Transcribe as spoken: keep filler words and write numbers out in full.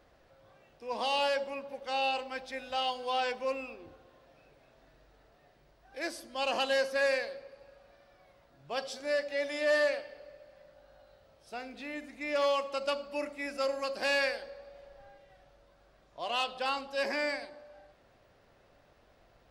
तू हाय गुल पुकार मैं चिल्लाऊं वाए गुल। इस मरहले से बचने के लिए संजीदगी और तदब्बुर की जरूरत है। और आप जानते हैं